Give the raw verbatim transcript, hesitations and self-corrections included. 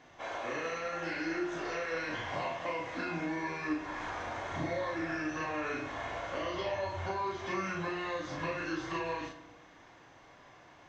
And it's a Hollywood party tonight as our first three masked megastars